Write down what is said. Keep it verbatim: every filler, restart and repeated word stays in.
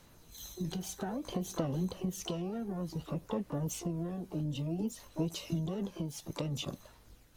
Despite his talent, his career was affected by several injuries which hindered his potential.